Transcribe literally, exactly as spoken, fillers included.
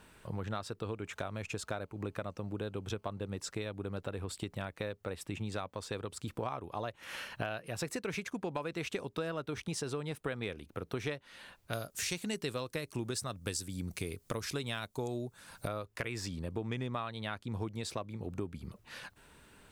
Možná se toho dočkáme, že Česká republika na tom bude dobře pandemicky a budeme tady hostit nějaké prestižní zápasy evropských pohárů. Ale já se chci trošičku pobavit ještě o té letošní sezóně v Premier League, protože všechny ty velké kluby snad bez výjimky prošly nějakou krizí nebo minimálně nějakým hodně slabým obdobím.